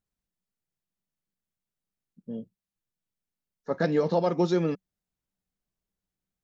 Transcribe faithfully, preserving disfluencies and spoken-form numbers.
مم. فكان يعتبر جزء من